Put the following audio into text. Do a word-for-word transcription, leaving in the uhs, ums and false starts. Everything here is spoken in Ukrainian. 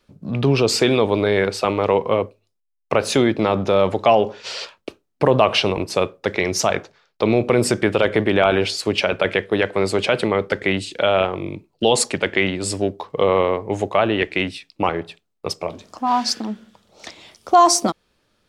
дуже сильно вони саме ро, працюють над вокал-продакшеном, це такий інсайт. Тому, в принципі, треки Біллі Айліш звучать так, як, як вони звучать, і мають такий е, лоск і такий звук е, у вокалі, який мають, насправді. Класно. Класно.